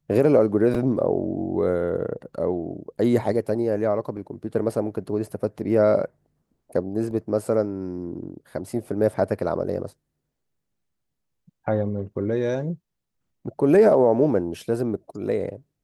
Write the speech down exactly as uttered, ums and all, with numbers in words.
غير الالجوريزم او او اي حاجه تانية ليها علاقه بالكمبيوتر مثلا ممكن تكون استفدت بيها كبنسبه مثلا خمسين في المية في حياتك العمليه مثلا. حاجة من الكلية يعني؟ من الكليه او عموما، مش لازم من الكليه يعني.